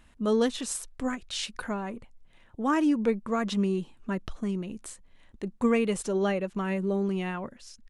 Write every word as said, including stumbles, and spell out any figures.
"Malicious sprite," she cried, "why do you begrudge me my playmates, the greatest delight of my lonely hours?